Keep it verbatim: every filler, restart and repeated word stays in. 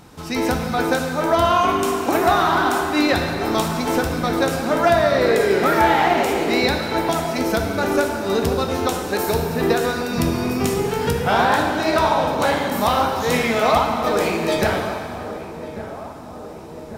December said hurrah, hurrah. The anthem of December said hooray, hooray. The anthem of December said little ones got to go to Devon. And they all went marching up the way to Devon.